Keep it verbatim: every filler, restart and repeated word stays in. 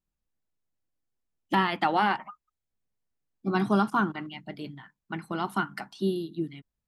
ได้แต่ว่าแต่มันคนละฝั่งกันไงประเด็นอ่ะมันคนละฝั่งกับที่อยู่ใน